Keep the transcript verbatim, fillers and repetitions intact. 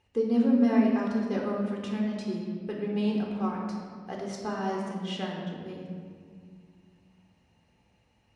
They never married out of their own fraternity, but remained apart, a despised and shunned way.